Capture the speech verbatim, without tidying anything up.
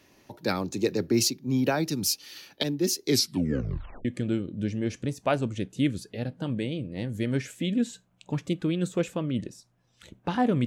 down to get their basic need items. And this is e que um do, dos meus principais objetivos era também, né, ver meus filhos constituindo suas famílias. Para eu me